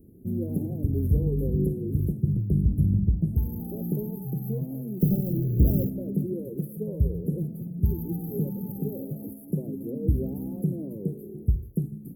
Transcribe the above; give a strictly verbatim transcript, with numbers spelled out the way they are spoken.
Your hand is all there is. But the crying comes right back to your soul. You wish you were cursed by those I know.